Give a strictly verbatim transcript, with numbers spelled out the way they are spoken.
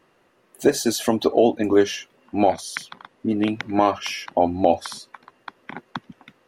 This is from the Old English "mos", meaning marsh or moss.